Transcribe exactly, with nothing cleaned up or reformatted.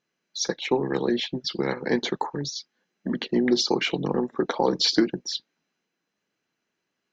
Sexual relations without intercourse became the social norm for college students.